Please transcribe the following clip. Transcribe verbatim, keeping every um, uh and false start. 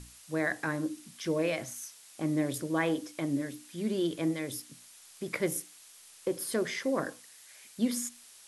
where I'm joyous and there's light and there's beauty and there's because it's so short. You